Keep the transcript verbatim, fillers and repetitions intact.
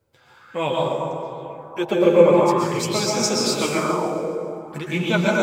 No, je to problematické. Dostali jsme se do stavu, kdy internet